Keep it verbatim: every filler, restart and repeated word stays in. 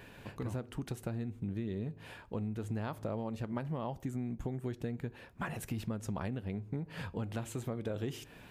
Genau. Deshalb tut das da hinten weh und das nervt aber und ich habe manchmal auch diesen Punkt, wo ich denke, Mann, jetzt gehe ich mal zum Einrenken und lass das mal wieder richten